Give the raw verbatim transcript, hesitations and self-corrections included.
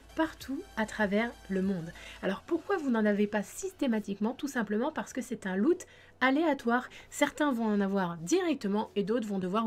partout à travers le monde. Alors pourquoi vous n'en avez pas systématiquement? Tout simplement parce que c'est un loot aléatoire. Certains vont en avoir directement et d'autres vont devoir